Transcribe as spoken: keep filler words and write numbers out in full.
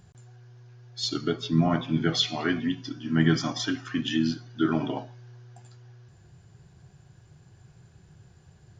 Ce bâtiment est une version réduite du magasin Selfridges de Londres.